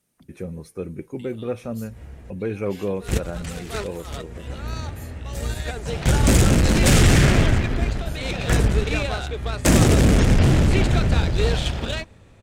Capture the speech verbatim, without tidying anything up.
Wyciągnął z torby kubek blaszany, obejrzał go starannie i schował z powrotem.